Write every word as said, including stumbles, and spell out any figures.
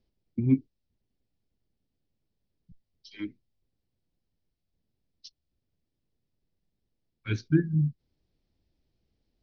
Ujú. Sí, pues sí.